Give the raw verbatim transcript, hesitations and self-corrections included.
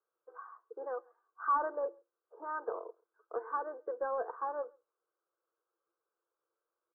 you know, how to make candles, or how to develop, how to